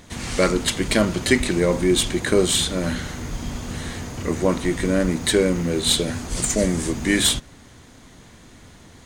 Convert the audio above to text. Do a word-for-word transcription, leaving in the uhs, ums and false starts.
But it's become particularly obvious because uh, of what you can only term as uh, a form of abuse.